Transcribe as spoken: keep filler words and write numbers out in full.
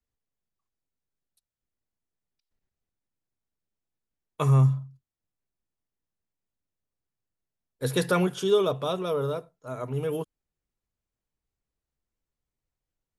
Ajá. Es que está muy chido La Paz, la verdad. A, a mí me gusta.